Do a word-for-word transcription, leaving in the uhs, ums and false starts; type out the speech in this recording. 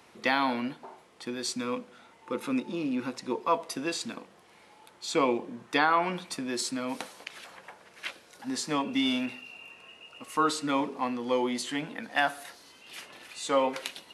down to this note, but from the E you have to go up to this note. So down to this note, this note being a first note on the low E string, an F. So